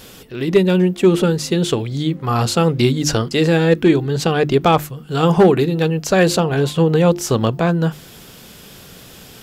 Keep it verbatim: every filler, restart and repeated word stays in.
雷电将军就算先手一，马上叠一层，接下来队友们上来叠 buff， 然后雷电将军再上来的时候呢，要怎么办呢？